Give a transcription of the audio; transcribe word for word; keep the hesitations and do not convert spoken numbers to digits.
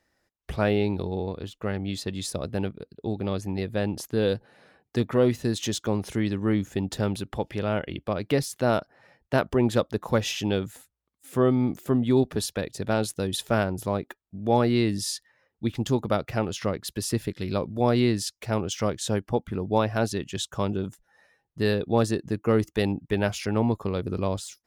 playing, or as Graham, you said, you started then organising the events, the the growth has just gone through the roof in terms of popularity. But I guess that that brings up the question of, from from your perspective as those fans, like, why is, we can talk about Counter-Strike specifically, like, why is Counter-Strike so popular? Why has it just kind of, the why has it the growth been been astronomical over the last